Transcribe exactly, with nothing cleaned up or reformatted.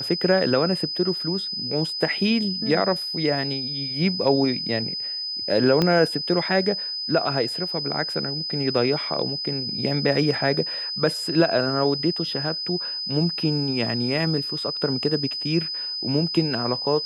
فكرة لو انا سبت له فلوس مستحيل مم. يعرف يعني يجيب، او يعني لو انا سبت له حاجة لا هيصرفها، بالعكس انا ممكن يضيعها او ممكن يعمل بيها اي حاجة. بس لا، انا لو اديته شهادته ممكن يعني يعمل فلوس اكتر من كده بكتير، وممكن علاقات